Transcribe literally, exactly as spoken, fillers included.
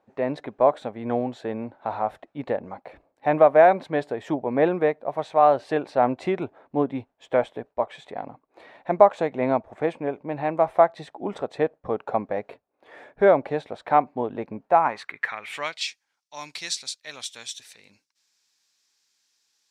danske bokser, vi nogensinde har haft i Danmark. Han var verdensmester i super mellemvægt og forsvarede selv samme titel mod de største boksestjerner. Han bokser ikke længere professionelt, men han var faktisk ultra tæt på et comeback. Hør om Kesslers kamp mod legendariske Carl Froch og om Kesslers allerstørste fan.